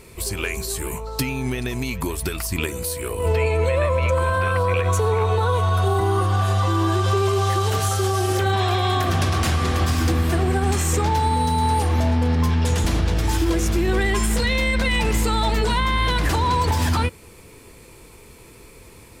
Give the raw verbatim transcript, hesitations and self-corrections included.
Silencio. Team Enemigos del Silencio. Team Enemigos del Silencio.